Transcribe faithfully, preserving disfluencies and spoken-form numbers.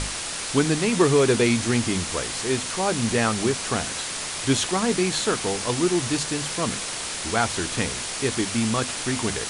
When the neighborhood of a drinking place is trodden down with tracks, describe a circle a little distance from it to ascertain if it be much frequented.